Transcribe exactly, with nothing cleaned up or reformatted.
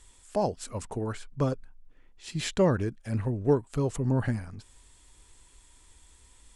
False, of course, but she started and her work fell from her hands.